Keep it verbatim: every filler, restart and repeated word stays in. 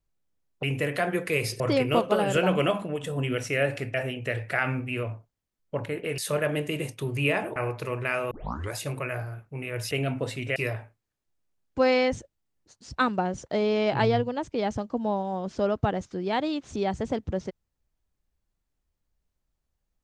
¿Intercambio qué es? Sí, Porque un no poco, la to- yo no verdad. conozco muchas universidades que te hacen de intercambio, porque el solamente ir a estudiar a otro lado en relación con la universidad tengan posibilidad. Pues s- ambas. Eh, hay Mm. algunas que ya son como solo para estudiar y si haces el proceso